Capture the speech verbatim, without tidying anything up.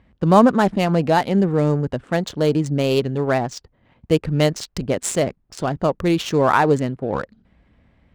The moment my family got in the room with the French lady's maid and the rest, they commenced to get sick, so I felt pretty sure I was in for it.